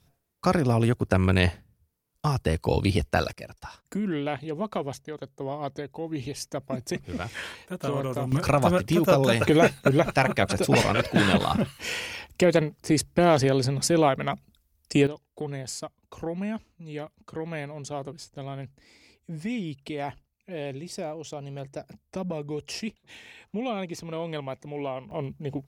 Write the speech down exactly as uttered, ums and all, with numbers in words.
Karilla oli joku tämmöinen A T K-vihje tällä kertaa. Kyllä, ja vakavasti otettava A T K-vihje sitä paitsi. Hyvä. Tätä odotamme. Kravatti tiukalleen. Kyllä, kyllä. Tärkkäykset suoraan nyt kuunnellaan. Käytän siis pääasiallisena selaimena tietokoneessa Chromea, ja Chromeen on saatavissa tällainen veikeä lisäosa nimeltä Tamagotchi. Mulla on ainakin semmoinen ongelma, että mulla on, on niin kuin